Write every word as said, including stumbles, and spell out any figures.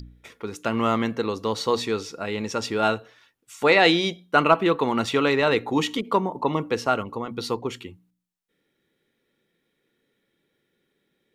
pues están nuevamente los dos socios ahí en esa ciudad. ¿Fue ahí tan rápido como nació la idea de Kushki? ¿Cómo, cómo empezaron? ¿Cómo empezó Kushki?